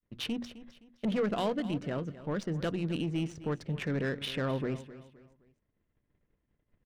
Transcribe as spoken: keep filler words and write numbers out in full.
the Chiefs. And here with all the details, of course, is W B E Z sports contributor Cheryl Race.